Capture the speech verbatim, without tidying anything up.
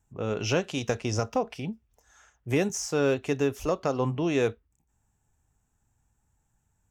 rzeki i takiej zatoki, więc kiedy flota ląduje